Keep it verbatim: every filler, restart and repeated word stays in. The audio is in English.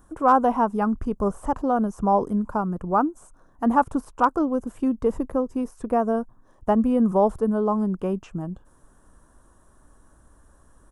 I'd rather have young people settle on a small income at once and have to struggle with a few difficulties together than be involved in a long engagement.